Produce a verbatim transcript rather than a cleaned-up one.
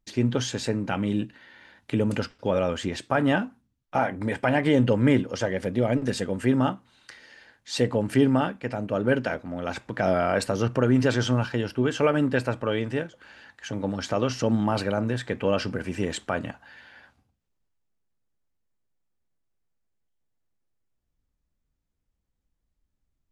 seiscientos sesenta mil kilómetros cuadrados. Y España, ah, España quinientos mil, o sea que efectivamente se confirma, se confirma que tanto Alberta como las, cada, estas dos provincias que son las que yo estuve, solamente estas provincias, que son como estados, son más grandes que toda la superficie de España.